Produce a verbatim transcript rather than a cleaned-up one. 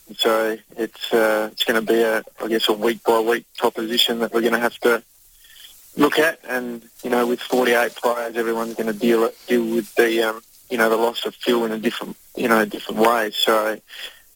So it's uh, it's going to be, a, I guess, a week-by-week proposition that we're going to have to look at. And, you know, with forty-eight players, everyone's going to deal deal with the, um, you know, the loss of Phil in a different, you know, different way. So